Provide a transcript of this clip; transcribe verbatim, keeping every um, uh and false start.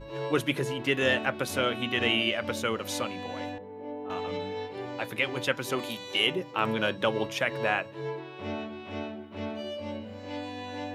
was because he did an episode. He did a episode of Sonny Boy. Um, I forget which episode he did. I'm gonna double check that